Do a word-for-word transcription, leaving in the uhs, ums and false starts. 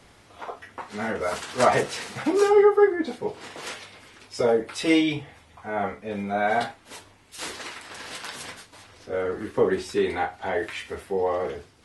know that. Right. No, you're very beautiful. So tea um, in there. So you've probably seen that pouch before.